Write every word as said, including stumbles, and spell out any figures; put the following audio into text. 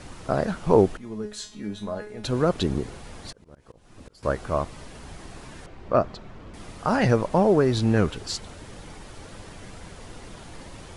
I hope you will excuse my interrupting you, said Michael, with a slight cough. But I have always noticed